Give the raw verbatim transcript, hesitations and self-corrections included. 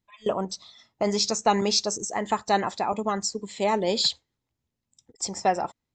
Und wenn sich das dann mischt, das ist einfach dann auf der Autobahn zu gefährlich, beziehungsweise auf